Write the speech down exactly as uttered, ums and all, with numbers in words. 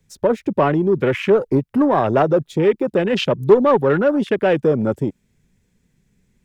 સ્પષ્ટ પાણીનું દૃશ્ય એટલું આહલાદક છે કે તેને શબ્દોમાં વર્ણવી શકાય તેમ નથી!